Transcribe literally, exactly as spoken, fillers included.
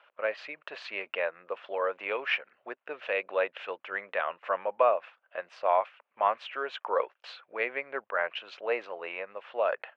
but I seemed to see again the floor of the ocean, with the vague light filtering down from above, and soft, monstrous growths waving their branches lazily in the flood.